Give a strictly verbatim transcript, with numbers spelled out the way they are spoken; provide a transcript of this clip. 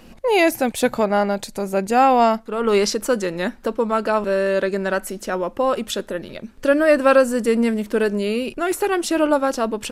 Nie jestem przekonana, czy to zadziała. Roluje się codziennie. To pomaga w regeneracji ciała po i przed treningiem. Trenuję dwa razy dziennie w niektóre dni, no i staram się rolować albo przed